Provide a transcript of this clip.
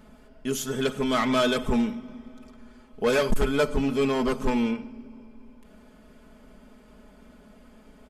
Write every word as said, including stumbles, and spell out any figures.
يصلح لكم أعمالكم ويغفر لكم ذنوبكم